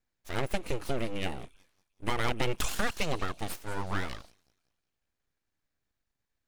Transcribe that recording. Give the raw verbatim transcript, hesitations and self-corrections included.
I think including you, but I've been talking about this for a while.